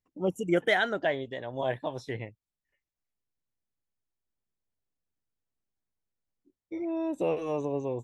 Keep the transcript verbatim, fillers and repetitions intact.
お前次予定あんのかいみたいな思われるかもしれへん。うん、そうそうそうそう